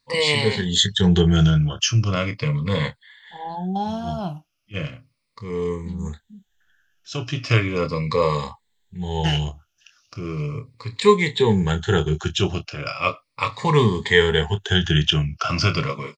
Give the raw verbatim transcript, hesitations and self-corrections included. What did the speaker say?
어, 십에서 네. 이십 정도면은 뭐 충분하기 때문에 뭐, 어, 예, 그 음, 소피텔이라던가 네. 뭐 그 그쪽이 좀 많더라고요. 그쪽 호텔 아, 아코르 계열의 호텔들이 좀 강세더라고요.